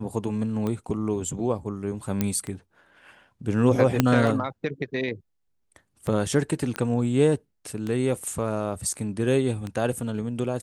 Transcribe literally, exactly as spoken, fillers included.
باخدهم منه ايه كل اسبوع، كل يوم خميس كده. بنروح هتشتغل احنا معاه في شركة ايه؟ في شركة الكيماويات اللي هي في في اسكندرية، وانت عارف انا اليومين دول قاعد